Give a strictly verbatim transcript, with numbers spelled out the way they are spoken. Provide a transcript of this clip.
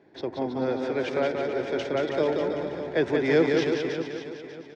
Zo kan uh, vers vooruit komen. En voor de jeugd.